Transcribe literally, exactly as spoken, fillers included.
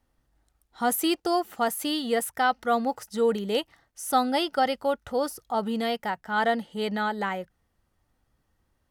हसीं तो फसीं यसका प्रमुख जोडीले सँगै गरेको ठोस अभिनयका कारण हेर्न लायक।